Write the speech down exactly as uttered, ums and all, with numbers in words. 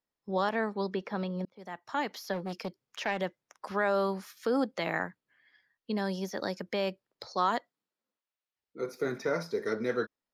water will be coming in through that pipe, so we could try to grow food there. You know, use it like a big plot. That's fantastic. I've never